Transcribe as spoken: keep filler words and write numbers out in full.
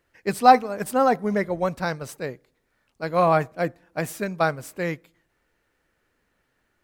It's like it's not like we make a one-time mistake. Like, oh, I, I, I sinned by mistake.